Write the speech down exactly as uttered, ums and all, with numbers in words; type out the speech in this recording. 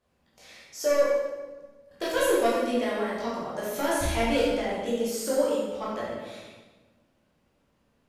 So the first important thing that I want to talk about, the first habit that I think is so important